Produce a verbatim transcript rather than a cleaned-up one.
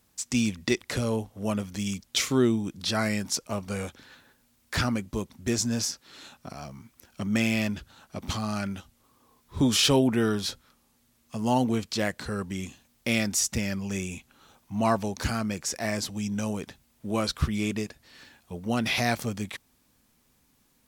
Steve Ditko, one of the true giants of the comic book business, um, a man upon whose shoulders, along with Jack Kirby and Stan Lee, Marvel Comics as we know it was created. One half of the